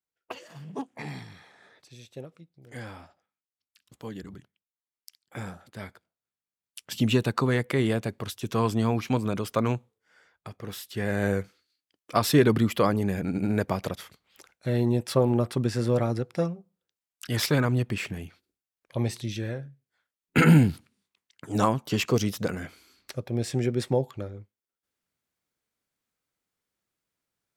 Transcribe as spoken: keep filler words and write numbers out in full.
Chceš ještě napít? V pohodě, dobrý. Tak. S tím, že je takový, jaký je, tak prostě toho z něho už moc nedostanu. A prostě asi je dobrý už to ani ne, nepátrat. Je něco, na co by se ho rád zeptal? Jestli je na mě pyšnej. A myslíš, že je? No, těžko říct, Dané. A to myslím, že bys mohl, ne?